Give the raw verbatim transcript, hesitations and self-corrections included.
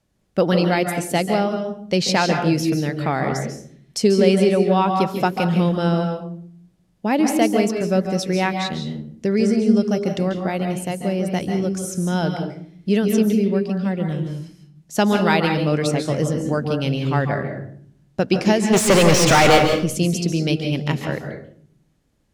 But when he rides the Segwell, they shout abuse from their cars. Too lazy to walk, you fucking homo. Why do Segways provoke this reaction? The reason you look like a dork riding a Segway is that you look smug. You don't seem to be working hard enough. Someone riding a motorcycle isn't working any harder. But because he's sitting astride it, he seems to be making an effort.